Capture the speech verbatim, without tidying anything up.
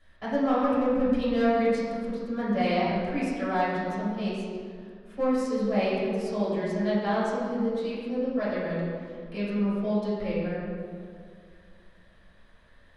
At the moment when Peppino reached the foot of the Mandea, a priest arrived in some haste, forced his way through the soldiers, and advancing to the chief of the Brotherhood, gave him a folded paper.